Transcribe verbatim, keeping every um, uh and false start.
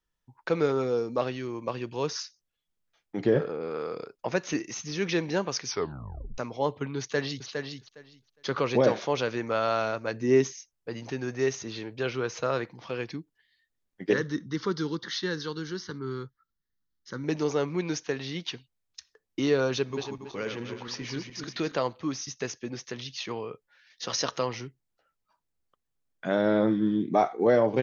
comme euh, Mario, Mario Bros. Ok. Euh, en fait, c'est c'est des jeux que j'aime bien parce que ça, me ça me rend un peu nostalgique. nostalgique. Tu vois, quand j'étais Ouais. enfant, j'avais ma, ma D S, ma Nintendo D S, et j'aimais bien jouer à ça avec mon frère et tout. Et là, Ok. des, des fois, de retoucher à ce genre de jeu, ça me, ça me met dans un mood nostalgique. Et euh, j'aime beaucoup. Voilà, j'aime beaucoup ces jeux. Est-ce que toi, t'as un peu aussi cet aspect nostalgique sur, euh, sur certains jeux? Euh, bah ouais, en vrai.